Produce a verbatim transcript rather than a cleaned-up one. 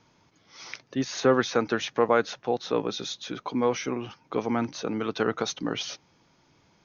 These service centers provide support services to commercial, government and military customers.